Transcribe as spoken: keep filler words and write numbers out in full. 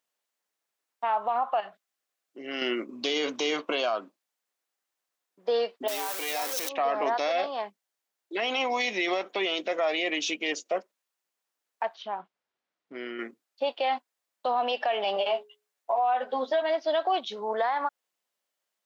हाँ वहां पर। हम्म देव देव प्रयाग देव प्रयाग प्रयाग से स्टार्ट होता है। नहीं, है नहीं नहीं वही रिवर तो यहीं तक आ रही है, ऋषिकेश तक। अच्छा हम्म ठीक है, तो हम ये कर लेंगे। और दूसरा मैंने सुना कोई झूला है